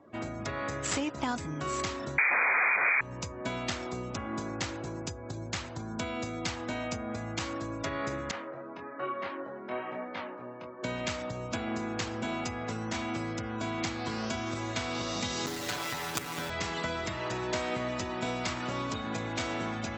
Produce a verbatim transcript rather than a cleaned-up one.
Save thousands.